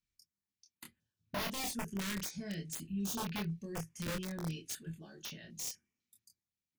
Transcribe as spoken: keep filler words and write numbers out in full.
Bodies with large heads usually give birth to neonates with large heads.